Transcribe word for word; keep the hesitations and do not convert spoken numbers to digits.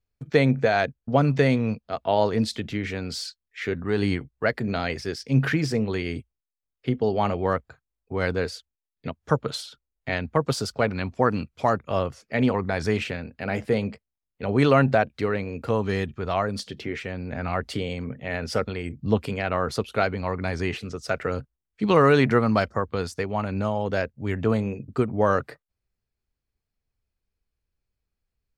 think that one thing all institutions should really recognize is increasingly people want to work where there's, you know, purpose. And purpose is quite an important part of any organization. And I think, you know, we learned that during COVID with our institution and our team, and certainly looking at our subscribing organizations, et cetera. People are really driven by purpose. They want to know that we're doing good work